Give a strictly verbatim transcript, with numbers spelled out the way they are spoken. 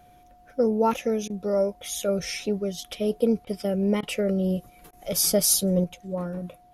Her waters broke, so she was taken to the maternity assessment ward.